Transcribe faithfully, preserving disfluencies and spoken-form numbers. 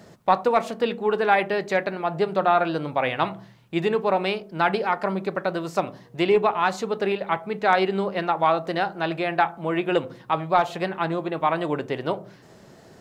പത്ത് വർഷത്തിൽ കൂടുതലായിട്ട് ചേട്ടൻ മദ്യം തൊടാറില്ലെന്നും പറയണം. ഇതിനു പുറമെ നടി ആക്രമിക്കപ്പെട്ട ദിവസം ദിലീപ് ആശുപത്രിയിൽ അഡ്മിറ്റ് ആയിരുന്നു എന്ന വാദത്തിന് നൽകേണ്ട മൊഴികളും അഭിഭാഷകൻ അനൂപിന് പറഞ്ഞു കൊടുത്തിരുന്നു.